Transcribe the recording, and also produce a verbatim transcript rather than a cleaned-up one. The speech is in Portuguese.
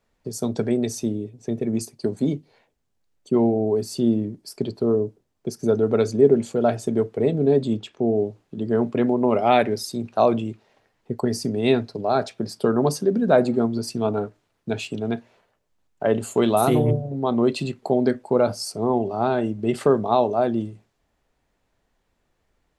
questão também nesse, nessa entrevista que eu vi, que o, esse escritor, pesquisador brasileiro, ele foi lá receber o prêmio, né, de, tipo, ele ganhou um prêmio honorário, assim, tal, de reconhecimento lá, tipo, ele se tornou uma celebridade, digamos assim, lá na, na China, né? Aí ele foi lá Sim. numa noite de condecoração lá, e bem formal lá, ele